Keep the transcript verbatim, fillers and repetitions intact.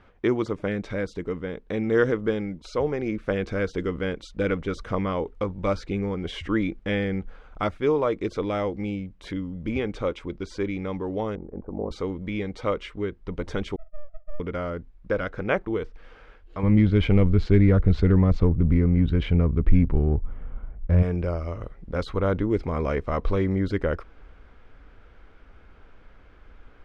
it was a fantastic event. And there have been so many fantastic events that have just come out of busking on the street. And I feel like it's allowed me to be in touch with the city, number one, and to more so be in touch with the potential that I that I connect with. I'm a musician of the city. I consider myself to be a musician of the people. And uh, that's what I do with my life. I play music. I